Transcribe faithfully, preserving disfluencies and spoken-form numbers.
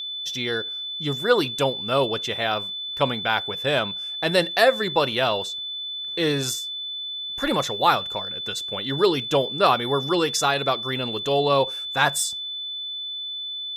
year, you really don't know what you have coming back with him. And then everybody else is pretty much a wild card at this point. You really don't know. I mean, we're really excited about Green and Lodolo. That's